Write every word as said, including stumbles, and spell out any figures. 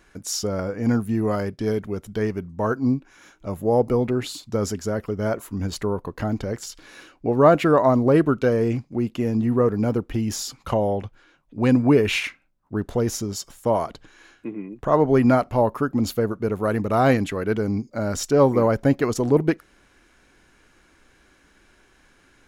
It's an interview I did with David Barton of Wall Builders, does exactly that from historical context. Well, Roger, on Labor Day weekend, you wrote another piece called When Wish Replaces Thought. Mm-hmm. Probably not Paul Krugman's favorite bit of writing, but I enjoyed it. And uh, still, though, I think it was a little bit